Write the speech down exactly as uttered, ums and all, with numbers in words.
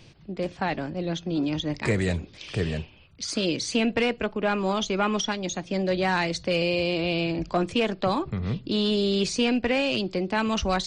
de Faro, de los niños de cáncer. Qué bien, qué bien. Sí, siempre procuramos, llevamos años haciendo ya este concierto uh-huh. y siempre intentamos, o así